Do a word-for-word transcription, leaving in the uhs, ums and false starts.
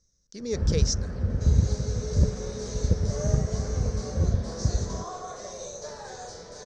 Give me a case now.